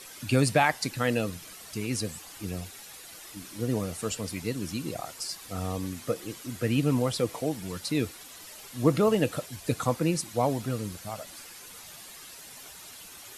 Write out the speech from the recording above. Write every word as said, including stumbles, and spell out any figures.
goes back to kind of days of, you know, really one of the first ones we did was Eliox, um, but it, but even more so Cold War too. We're building a, the companies while we're building the products.